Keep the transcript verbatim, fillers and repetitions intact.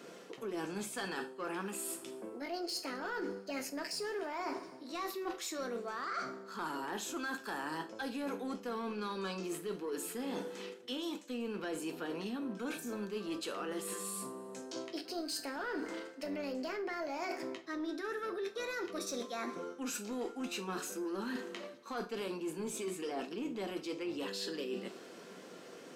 Ularni sanab ko'ramiz. Birinchi taom yasmiq sho'rva. Yasmiq sho'rva? Ha, shunaqa. Agar u taomnomangizda bo'lsa, eng qiyin vazifani ham bir zumda yecha olasiz. Ikkinchi taom dimlangan baliq, pomidor va gulkaram qo'shilgan. Ushbu uch mahsulot xotirangizni sezilarli darajada yaxshilaydi.